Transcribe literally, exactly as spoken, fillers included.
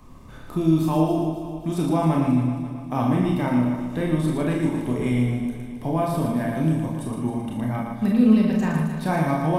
คือเขารู้สึกว่ามันไม่มีการได้รู้สึกว่าได้อยู่กับตัวเองเพราะว่าส่วนใหญ่ต้องอยู่กับส่วนรวมถูกไหมครับเหมือนอยู่โรงเรียนประจำใช่ครับเพราะ